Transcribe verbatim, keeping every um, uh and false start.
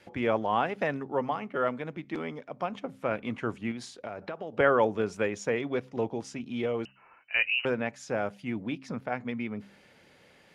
Be alive. And reminder, I'm going to be doing a bunch of uh, interviews, uh, double-barreled, as they say, with local C E Os for the next uh, few weeks. In fact, maybe even